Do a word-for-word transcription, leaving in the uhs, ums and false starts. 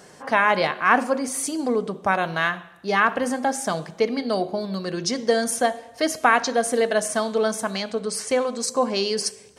Araucária, árvore símbolo do Paraná, e a apresentação, que terminou com um número de dança, fez parte da celebração do lançamento do Selo dos Correios,